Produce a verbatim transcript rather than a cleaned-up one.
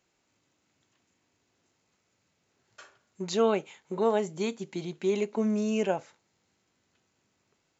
джой голос дети перепели кумиров